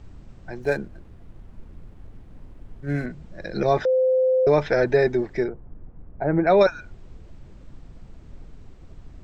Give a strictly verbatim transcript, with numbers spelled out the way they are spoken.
عندنا. امم اللي هو في اللي هو في اعدادي وكده. انا من اول